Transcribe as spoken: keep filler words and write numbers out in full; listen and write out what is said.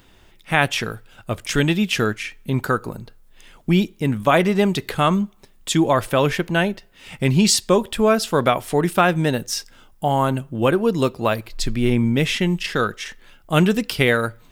Hatcher of Trinity Church in Kirkland. We invited him to come to our fellowship night, and he spoke to us for about forty-five minutes on what it would look like to be a mission church under the care